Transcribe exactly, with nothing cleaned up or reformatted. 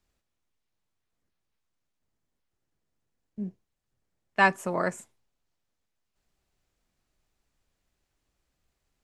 That's the worst.